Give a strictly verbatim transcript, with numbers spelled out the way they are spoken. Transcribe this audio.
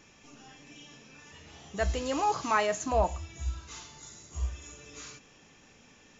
Да ты не мог, Майя Смок.